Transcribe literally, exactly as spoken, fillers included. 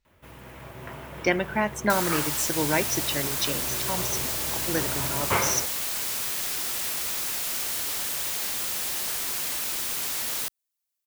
Democrats nominated civil rights attorney James Thompson, a political novice.